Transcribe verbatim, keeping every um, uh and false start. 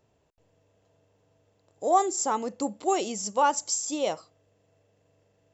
он самый тупой из вас всех